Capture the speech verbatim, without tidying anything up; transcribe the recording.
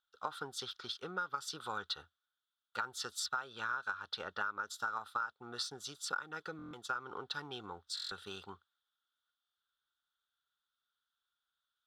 offensichtlich immer, was sie wollte. Ganze zwei Jahre hatte er damals darauf warten müssen, sie zu einer gemeinsamen Unternehmung zu bewegen.